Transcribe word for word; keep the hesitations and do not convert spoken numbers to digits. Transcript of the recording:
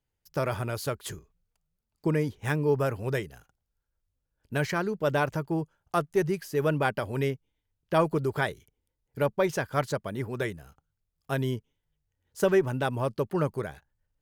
स्वस्थ रहन सक्छु, कुनै ह्याङ्ओभर हुँदैन। नशालु पदार्थको अत्यधिक सेवनबाट हुने टाउको दुखाइ र पैसा खर्च पनि हुँदैन। अनि सबैभन्दा महत्त्वपूर्ण कुरा